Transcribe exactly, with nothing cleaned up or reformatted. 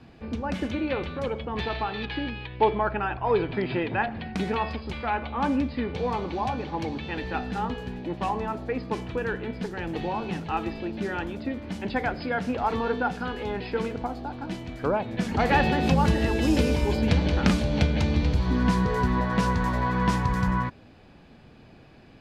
If you like the video, throw it a thumbs up on YouTube. Both Mark and I always appreciate that. You can also subscribe on YouTube or on the blog at humble mechanic dot com. You can follow me on Facebook, Twitter, Instagram, the blog, and obviously here on YouTube. And check out C R P automotive dot com and show me the parts dot com. Correct. All right, guys, thanks for watching, and we will see you next time.